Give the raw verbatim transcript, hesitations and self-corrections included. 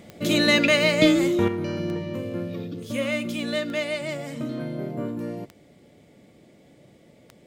Qu'il aimait, yeah, qu'il aimait.